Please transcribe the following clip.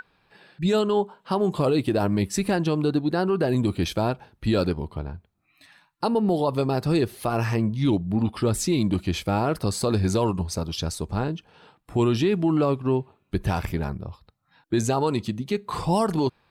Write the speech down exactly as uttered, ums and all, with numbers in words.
بیان و همون کارهایی که در مکزیک انجام داده بودن رو در این دو کشور پیاده بکنن. اما مقاومت‌های فرهنگی و بوروکراسی این دو کشور تا سال هزار و نهصد و شصت و پنج پروژه بورلاگ رو به تأخیر انداخت. به زمانی که دیگه کارد با